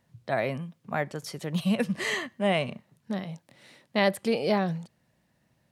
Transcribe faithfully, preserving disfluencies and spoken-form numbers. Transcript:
daarin. Maar dat zit er niet in. Nee. Nee. Ja, het klinkt... Ja...